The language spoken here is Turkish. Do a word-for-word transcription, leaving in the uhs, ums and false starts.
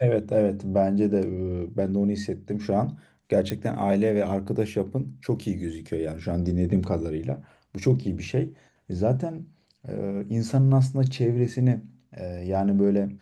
Evet, evet, bence de e, ben de onu hissettim şu an. Gerçekten aile ve arkadaş yapın çok iyi gözüküyor yani şu an dinlediğim kadarıyla. Bu çok iyi bir şey. E, Zaten e, insanın aslında çevresini e, yani böyle